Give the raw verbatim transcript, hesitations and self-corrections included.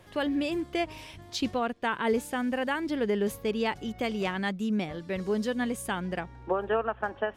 Attualmente ci porta Alessandra D'Angelo dell'Osteria Italiana di Melbourne. Buongiorno Alessandra. Buongiorno Francesca